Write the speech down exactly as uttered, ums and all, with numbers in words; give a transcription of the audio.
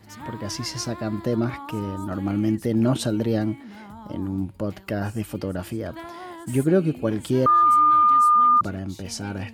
porque así se sacan temas que normalmente no saldrían en un podcast de fotografía. Yo creo que cualquier para empezar a